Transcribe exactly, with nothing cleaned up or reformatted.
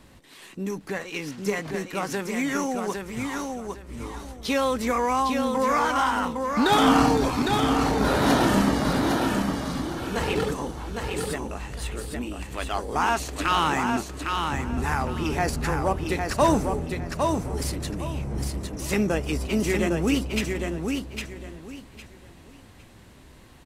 Nuka is dead Nuka because, is of dead you. because of you. Killed your own Killed brother. Your own no! No! Let him go. Let him Simba has hurt me for the last time. Last time. Now he has corrupted Kovu. Kovu. Listen to me. Listen to me. Simba is injured Simba and weak. Injured and weak.